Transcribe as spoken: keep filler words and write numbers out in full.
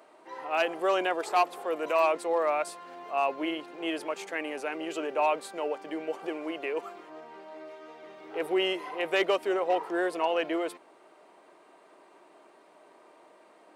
Uh, it really never stops for the dogs or us. Uh, we need as much training as them. Usually the dogs know what to do more than we do. If, we, if they go through their whole careers and all they do is